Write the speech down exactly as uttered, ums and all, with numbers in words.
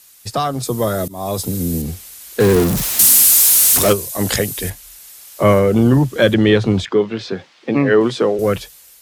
I starten så var jeg meget sådan øh, vred omkring det. Og nu er det mere sådan en skuffelse, en mm. øvelse over, at